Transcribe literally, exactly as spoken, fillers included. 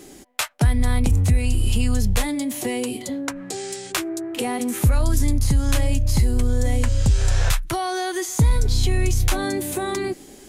By ninety-three, he was bending fate, getting frozen too late, too late. Ball of the century spun from